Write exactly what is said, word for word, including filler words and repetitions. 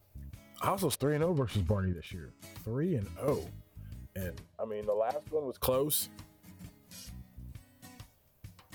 Hostle's three and oh versus Barney this year. three and oh. And, I mean, the last one was close.